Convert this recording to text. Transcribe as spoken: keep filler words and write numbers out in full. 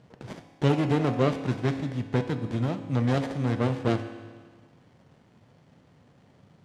Той дойде на власт през две хиляди и пета година на мястото на Иван Франко.